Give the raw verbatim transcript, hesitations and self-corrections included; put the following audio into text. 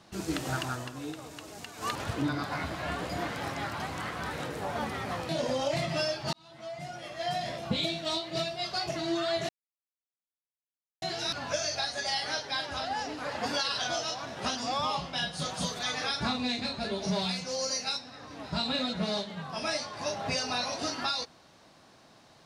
ตีกลองโดยไม่ต้องดูเลยเรื่องการแสดงครับการทำขนมลาครับขนมพองแบบสดๆเลยนะครับทำไงครับขนมพองดูเลยครับทำให้มันพองทำให้เขาเตรียมมาเขาขึ้นเป้า